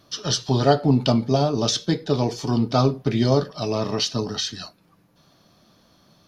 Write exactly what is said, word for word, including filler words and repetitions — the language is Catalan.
es podrà contemplar l'aspecte del frontal prior a la restauració.